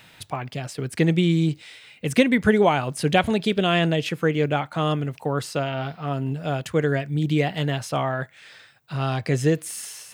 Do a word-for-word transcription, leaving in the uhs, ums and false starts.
podcast. So it's going to be, it's going to be pretty wild. So definitely keep an eye on night shift radio dot com. And of course, uh, on uh, Twitter at media N S R, uh, cause it's,